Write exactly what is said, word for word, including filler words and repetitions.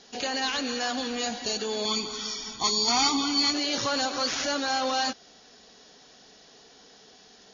لعلهم يهتدون الله الذي خلق السماوات